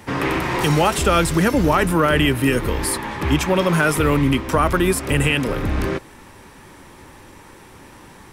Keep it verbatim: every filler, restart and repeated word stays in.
In Watch Dogs, we have a wide variety of vehicles. Each one of them has their own unique properties and handling.